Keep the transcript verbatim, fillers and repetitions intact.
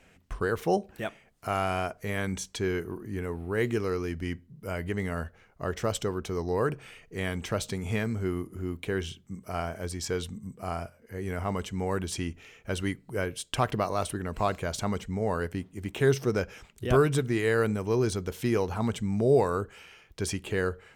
prayerful. Yep. Uh, and to, you know, regularly be uh, giving our, our trust over to the Lord and trusting Him who who cares, uh, as He says, uh, you know, how much more does He, as we uh, talked about last week in our podcast, how much more, if He if He cares for the yep. birds of the air and the lilies of the field, how much more does He care